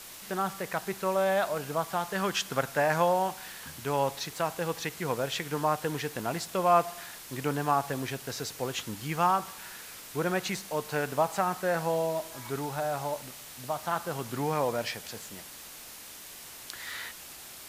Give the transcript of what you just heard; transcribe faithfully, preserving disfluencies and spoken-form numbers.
čtrnácté kapitole od dvacátého čtvrtého do třicátého třetího verše. Kdo máte, můžete nalistovat, kdo nemáte, můžete se společně dívat. Budeme číst od dvacátého druhého, dvacátého druhého verše přesně.